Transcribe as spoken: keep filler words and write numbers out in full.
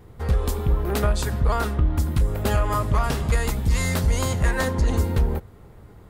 Now she gone. Yeah, my body, yeah, you give me energy.